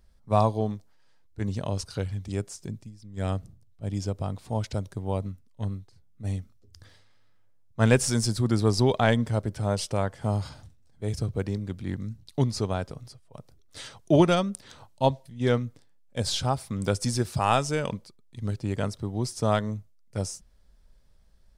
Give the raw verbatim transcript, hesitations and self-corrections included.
warum bin ich ausgerechnet jetzt in diesem Jahr bei dieser Bank Vorstand geworden? Und hey, mein letztes Institut, das war so eigenkapitalstark, ach, wäre ich doch bei dem geblieben und so weiter und so fort. Oder ob wir es schaffen, dass diese Phase, und ich möchte hier ganz bewusst sagen, dass